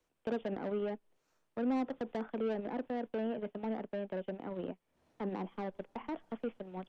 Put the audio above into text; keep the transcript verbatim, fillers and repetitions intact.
درجة مئوية، والمناطق الداخلية من أربعة وأربعين إلى ثمانية وأربعين درجة مئوية. أما عن حالة البحر خفيف الموج